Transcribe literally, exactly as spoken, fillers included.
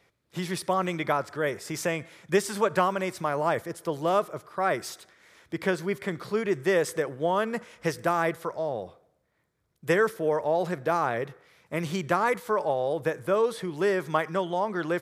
He's responding to God's grace. He's saying, this is what dominates my life. It's the love of Christ, because we've concluded this, that one has died for all. Therefore, all have died, and he died for all, that those who live might no longer live